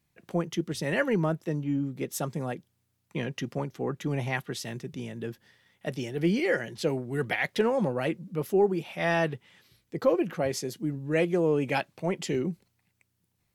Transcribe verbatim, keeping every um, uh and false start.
zero point two percent every month, then you get something like, you know, two point four, two point five percent at the end of at the end of a year. And so we're back to normal, right? Before we had the COVID crisis, we regularly got zero point two.